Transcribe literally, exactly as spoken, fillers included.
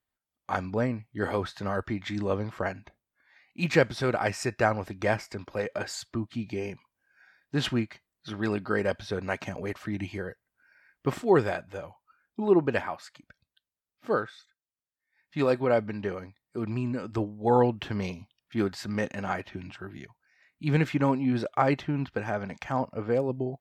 I'm Blaine, your host and R P G-loving friend. Each episode, I sit down with a guest and play a spooky game. This week is a really great episode, and I can't wait for you to hear it. Before that, though, a little bit of housekeeping. First, if you like what I've been doing, it would mean the world to me if you would submit an iTunes review. Even if you don't use iTunes but have an account available,